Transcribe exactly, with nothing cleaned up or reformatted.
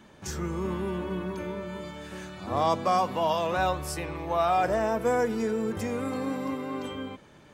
True, above all else in whatever you do.